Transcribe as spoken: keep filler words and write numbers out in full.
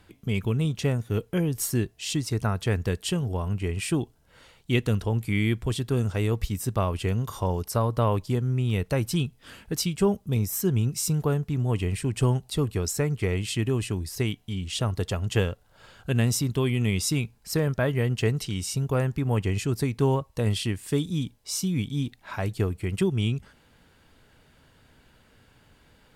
美国内战和二次世界大战的阵亡人数，也等同于波士顿还有匹兹堡人口遭到湮灭殆尽，而其中每四名新冠病末人数中就有三人是六十五岁以上的长者。而男性多于女性，虽然白人整体新冠病末人数最多，但是非裔、西语裔还有原住民